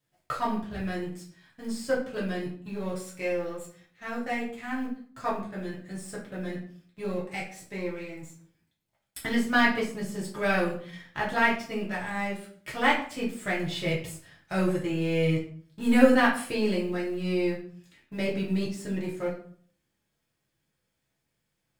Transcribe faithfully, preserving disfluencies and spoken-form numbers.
complement and supplement your skills, how they can complement and supplement your experience. And as my business has grown, I'd like to think that I've collected friendships over the years. You know that feeling when you maybe meet somebody for